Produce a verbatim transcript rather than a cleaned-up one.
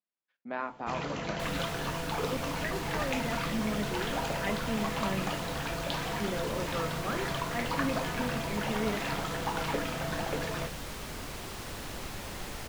map out what that is. It depends how in-depth you want to be. I've seen it on, you know, over a month. I've seen it in a period of time.